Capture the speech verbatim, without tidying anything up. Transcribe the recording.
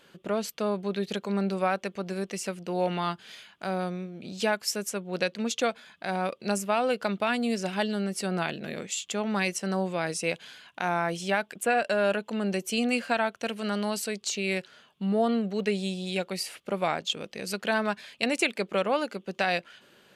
Просто будуть рекомендувати подивитися вдома, ем, як все це буде. Тому що е, назвали кампанію загальнонаціональною. Що мається на увазі? Е, як це е, рекомендаційний характер вона носить, чи МОН буде її якось впроваджувати? Зокрема, я не тільки про ролики питаю,